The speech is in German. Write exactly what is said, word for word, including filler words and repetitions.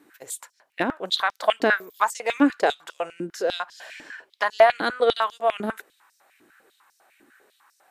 ist. Ja, und schreibt drunter, was ihr gemacht habt. Und äh, dann lernen andere darüber und haben